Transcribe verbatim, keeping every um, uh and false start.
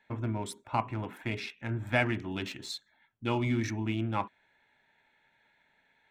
of the most popular fish and very delicious, though usually not